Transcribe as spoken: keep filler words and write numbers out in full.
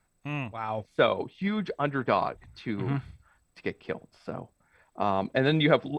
Mm. Wow. So huge underdog to mm-hmm. to get killed. So, um, and then you have